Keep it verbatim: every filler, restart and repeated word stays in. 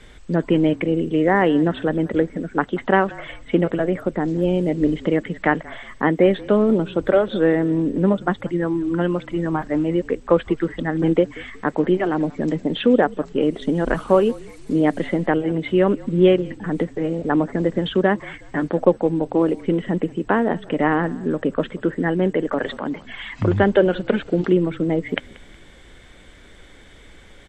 no tiene credibilidad, y no solamente lo dicen los magistrados, sino que lo dijo también el Ministerio Fiscal. Ante esto, nosotros eh, no hemos más tenido, no hemos tenido más remedio que constitucionalmente acudir a la moción de censura, porque el señor Rajoy ni ha presentado la dimisión, y él, antes de la moción de censura, tampoco convocó elecciones anticipadas, que era lo que constitucionalmente le corresponde. Por lo tanto, nosotros cumplimos una exigencia